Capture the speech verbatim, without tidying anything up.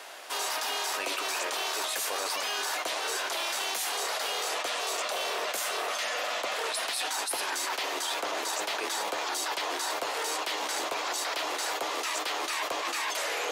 на ютубе это все по-разному. Просто все поставим, все равно опять.